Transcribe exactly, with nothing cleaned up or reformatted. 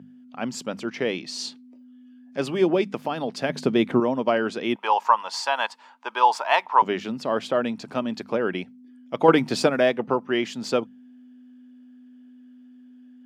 I'm Spencer Chase. As we await the final text of a coronavirus aid bill from the Senate, the bill's ag provisions are starting to come into clarity. According to Senate Ag Appropriations Sub